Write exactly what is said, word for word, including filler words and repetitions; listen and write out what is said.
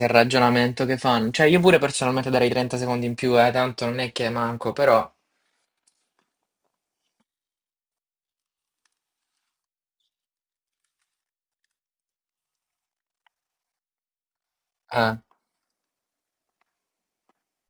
Il ragionamento che fanno. Cioè, io pure personalmente darei trenta secondi in più, eh, tanto non è che manco, però. Eh.